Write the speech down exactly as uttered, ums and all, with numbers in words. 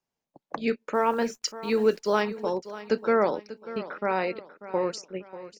“You promised you would blindfold the girl!” he cried hoarsely.